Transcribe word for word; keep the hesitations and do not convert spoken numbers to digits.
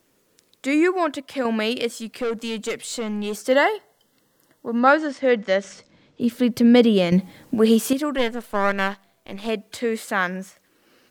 Do you want to kill me as you killed the Egyptian yesterday?" When Moses heard this, he fled to Midian, where he settled as a foreigner and had two sons.